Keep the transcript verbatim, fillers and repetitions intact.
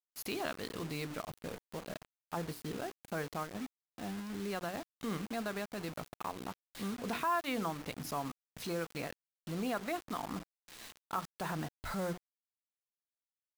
investerar vi, och det är bra för både arbetsgivare, företagare, ledare, mm. medarbetare, det är bra för alla. Mm. Och det här är ju någonting som fler och fler är medvetna om, att det här med purpose